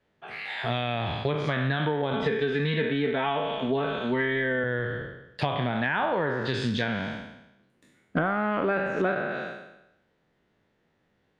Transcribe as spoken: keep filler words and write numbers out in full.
Uh, what's my number one tip? Does it need to be about what we're talking about now, or is it just in general? Uh, let's let